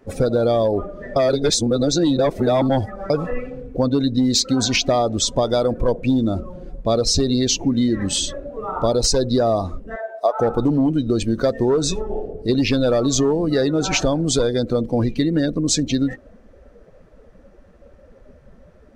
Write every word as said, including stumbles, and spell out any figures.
federal, a questão que nós afirmamos quando ele diz que os estados pagaram propina para serem escolhidos para sediar a Copa do Mundo de dois mil e quatorze, ele generalizou e aí nós estamos é, entrando com requerimento no sentido de